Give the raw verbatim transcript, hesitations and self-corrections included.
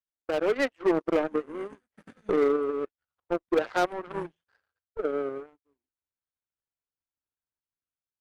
برای جبران این خب به همون روز